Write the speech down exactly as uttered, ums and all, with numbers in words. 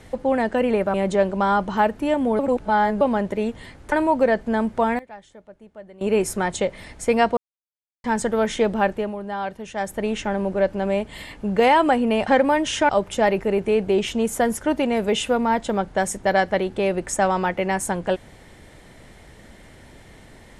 પૂર્ણ કરી લેવાયા જંગમાં ભારતીય મૂળ મંત્રી તણમુગરત્નમ પણ રાષ્ટ્રપતિ પદની રેસમાં છે। સિંગાપોર છાસઠ વર્ષીય ભારતીય મૂળના અર્થશાસ્ત્રી ષણમુગરત્નમે ગયા મહિને હરમનશણ ઔપચારિક રીતે દેશની સંસ્કૃતિને વિશ્વમાં ચમકતા સિતારા તરીકે વિકસાવવા માટેના સંકલ્પ